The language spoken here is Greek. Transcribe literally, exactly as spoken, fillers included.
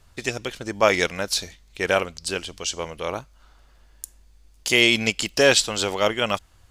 City θα παίξει με την Bayern, έτσι, και η Real με την Chelsea, όπως είπαμε τώρα. Και οι νικητές των ζευγαριών